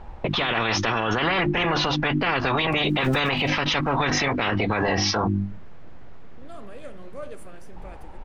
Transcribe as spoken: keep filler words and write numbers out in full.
È chiara questa cosa, lei è il primo sospettato, quindi è bene che faccia poco il simpatico adesso. No, ma io non voglio fare simpatico.